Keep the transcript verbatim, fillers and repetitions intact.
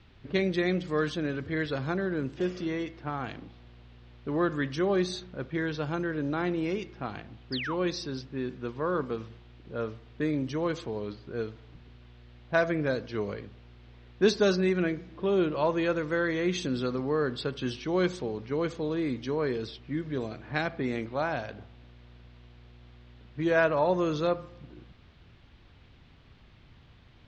In the King James Version, it appears one hundred fifty-eight times. The word rejoice appears one hundred ninety-eight times. Rejoice is the, the verb of, of being joyful, of, of having that joy. This doesn't even include all the other variations of the word, such as joyful, joyfully, joyous, jubilant, happy, and glad. If you add all those up,